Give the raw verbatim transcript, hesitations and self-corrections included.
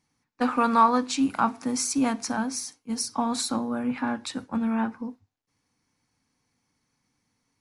The chronology of the Cietas is also very hard to unravel.